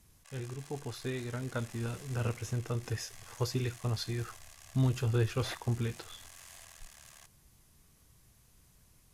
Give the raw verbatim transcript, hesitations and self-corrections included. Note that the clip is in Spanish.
El grupo posee gran cantidad de representantes fósiles conocidos, muchos de ellos completos.